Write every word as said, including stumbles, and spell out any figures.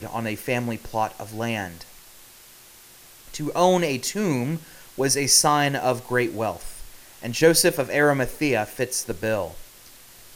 on a family plot of land. To own a tomb was a sign of great wealth, and Joseph of Arimathea fits the bill.